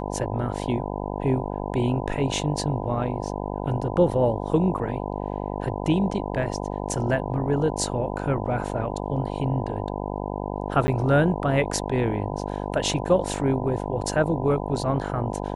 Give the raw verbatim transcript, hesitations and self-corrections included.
said Matthew, who, being patient and wise, and above all hungry, had deemed it best to let Marilla talk her wrath out unhindered. Having learned by experience that she got through with whatever work was on hand